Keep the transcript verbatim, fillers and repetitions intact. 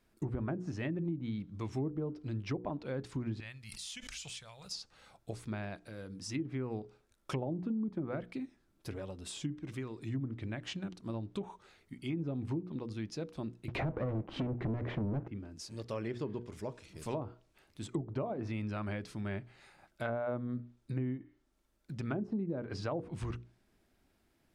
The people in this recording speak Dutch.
Hoeveel mensen zijn er niet die bijvoorbeeld een job aan het uitvoeren zijn die super sociaal is, of met uh, zeer veel klanten moeten werken, terwijl je dus superveel human connection hebt, maar dan toch je eenzaam voelt omdat je zoiets hebt van ik heb eigenlijk geen connection met die mensen. Omdat dat leeft op de oppervlakkigheid. Voilà. Dus ook dat is eenzaamheid voor mij. Um, nu, de mensen die daar zelf voor